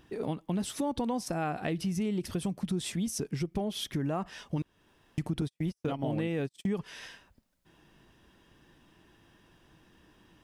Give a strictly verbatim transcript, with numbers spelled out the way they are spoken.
On, on a souvent tendance à, à utiliser l'expression couteau suisse. Je pense que là, on est du couteau suisse. Clairement, on oui. est sur